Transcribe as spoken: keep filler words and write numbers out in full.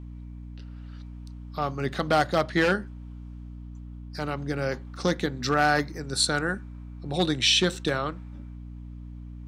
I'm going to come back up here, and I'm going to click and drag in the center. I'm holding shift down.